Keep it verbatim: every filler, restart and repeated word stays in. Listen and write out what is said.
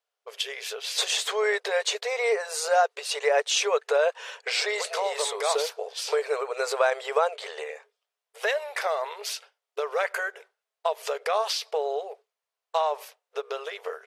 в Jesus. Существует четыре записи или отчета жизни Иисуса. Мы их называем Евангелие. Then comes the record of the gospel of the believers.